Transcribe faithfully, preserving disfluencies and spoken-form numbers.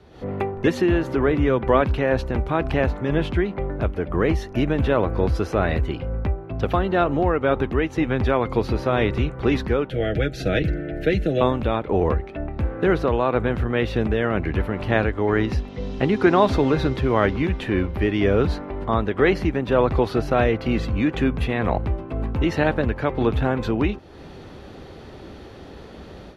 This is the radio broadcast and podcast ministry of the Grace Evangelical Society. To find out more about the Grace Evangelical Society, please go to our website, faith alone dot org. There's a lot of information there under different categories, and you can also listen to our YouTube videos on the Grace Evangelical Society's YouTube channel. These happen a couple of times a week.